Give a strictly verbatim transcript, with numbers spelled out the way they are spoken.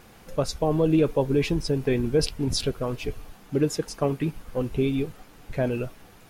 It was formerly a population centre in Westminster Township, Middlesex County, Ontario, Canada.